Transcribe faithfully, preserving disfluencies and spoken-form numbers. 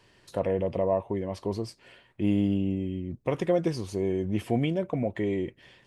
carrera, trabajo y demás cosas. Y prácticamente eso, se difumina como que